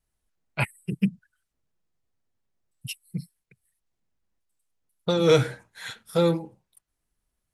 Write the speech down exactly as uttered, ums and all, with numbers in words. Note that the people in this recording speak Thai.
คือคือ